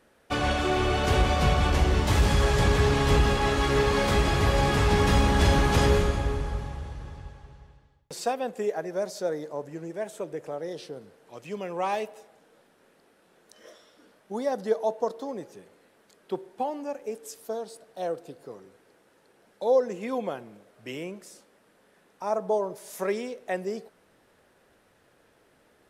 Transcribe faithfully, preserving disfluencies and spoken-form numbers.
The seventieth anniversary of Universal Declaration of Human Rights, we have the opportunity to ponder its first article. All human beings are born free and equal.